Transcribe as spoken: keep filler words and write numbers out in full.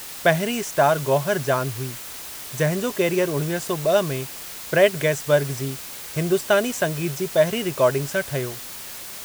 पहिरीं स्टार गौहर जान हुई, जंहिं जो कैरियर उणिवीह सौ ॿ में फ्रेड गैसबर्ग जी हिंदुस्तानी संगीत जी पहिरीं रिकॉर्डिंग सां ठहियो।